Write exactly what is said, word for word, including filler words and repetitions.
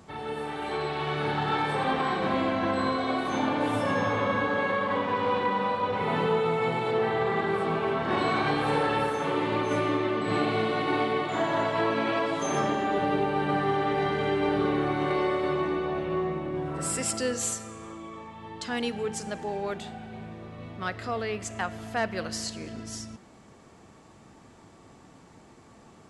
The sisters, Tony Woods and the board, my colleagues, our fabulous students.